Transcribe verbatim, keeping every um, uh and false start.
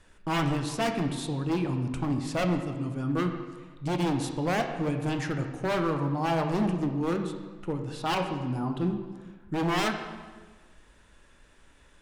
On his second sortie, on the twenty-seventh of November, Gideon Spilett, who had ventured a quarter of a mile into the woods toward the south of the mountain, remarked,